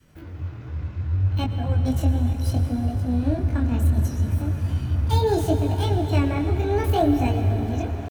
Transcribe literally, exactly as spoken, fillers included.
Hep o geçeni şeklindeki kantar skeci çekeceksin. En iyi şekilde, en mükemmel, bugün nasıl en güzel yapabilirim?